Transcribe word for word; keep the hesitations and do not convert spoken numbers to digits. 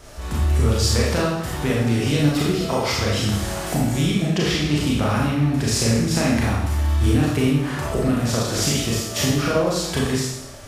Über das Wetter werden wir hier natürlich auch sprechen und wie unterschiedlich die Wahrnehmung desselben sein kann, je nachdem, ob man es aus der Sicht des Zuschauers,